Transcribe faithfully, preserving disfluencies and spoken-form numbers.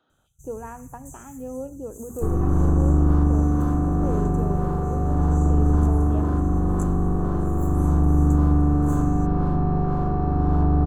kiểu làm tăng ca nhiều hơn, kiểu buổi tối làm nhiều hơn, kiểu để kiểu